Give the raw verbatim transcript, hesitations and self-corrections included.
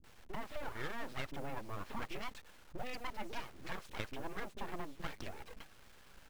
Therefore, if you were more fortunate, we met again just after a month to have evacuated.